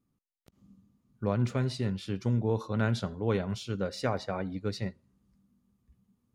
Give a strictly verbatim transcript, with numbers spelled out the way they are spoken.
栾川县是中国河南省洛阳市的下辖一个县。